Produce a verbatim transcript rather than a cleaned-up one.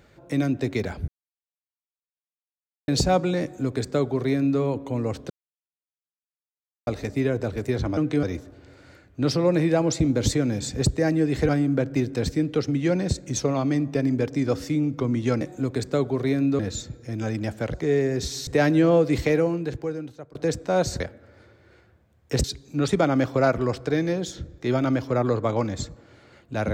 en Antequera. Es impensable lo que está ocurriendo con los trenes de Algeciras, de Algeciras a Madrid. No solo necesitamos inversiones. Este año dijeron invertir trescientos millones y solamente han invertido cinco millones. Lo que está ocurriendo es en la línea férrea. Este año dijeron, después de nuestras protestas, es, no se iban a mejorar los trenes, que iban a mejorar los vagones. La